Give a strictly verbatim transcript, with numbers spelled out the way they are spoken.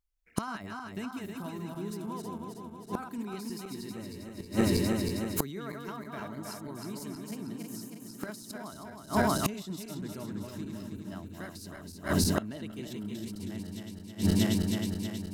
Hi, hi, thank you for calling Boost Mobile. How can we assist you today? For your account balance or recent payments, press one. All patients undergoing treatment with naltrexone, a medication used to manage